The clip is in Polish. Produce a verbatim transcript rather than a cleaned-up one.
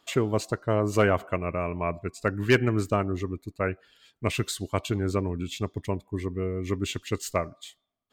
Czy u was taka zajawka na Real Madryt? Tak w jednym zdaniu, żeby tutaj naszych słuchaczy nie zanudzić na początku, żeby, żeby się przedstawić.